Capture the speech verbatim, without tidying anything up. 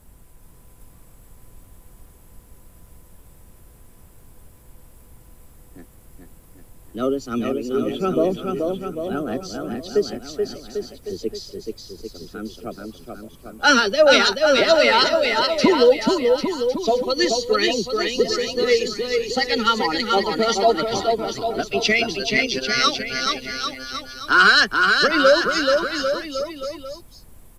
Notice I'm having some trouble. trouble, trouble. Well, that's, well, that's physics, physics, physics, physics, physics, physics, sometimes trouble, trouble, trouble. Ah, there we are, there we are, there we are, there we are. Two loop, two loop, two loop. So for this string, string, this is the second harmonic of the first opus. Let me change the change it now. Uh-huh, uh-huh. Three loop, three loop, three loop, three loop.